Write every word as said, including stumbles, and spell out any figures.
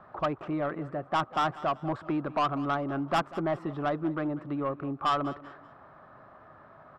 quite clear is that that backstop must be the bottom line, and that's the message that I've been bringing to the European Parliament.